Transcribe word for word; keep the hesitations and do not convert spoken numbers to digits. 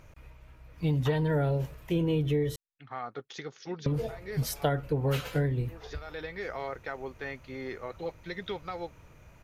In general, teenagers हाँ तो ठीक है fruits start to work early. Fruits ज़्यादा ले लेंगे और क्या बोलते हैं कि तो लेकिन तो अपना वो